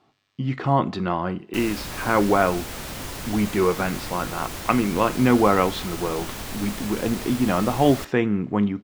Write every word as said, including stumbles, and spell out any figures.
you can't deny is how well we do events like that. I mean, like nowhere else in the world. We, we and you know, and the whole thing when you